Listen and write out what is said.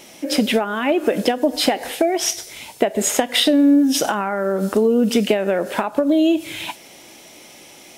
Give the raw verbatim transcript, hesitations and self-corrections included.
To dry, but double check first that the sections are glued together properly.